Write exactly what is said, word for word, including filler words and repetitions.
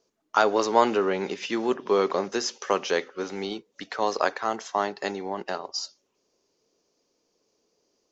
I was wondering if you would work on this project with me because I can't find anyone else.